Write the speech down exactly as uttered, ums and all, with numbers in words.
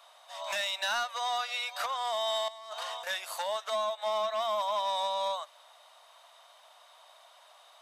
نینوایی کن ای خدا ما را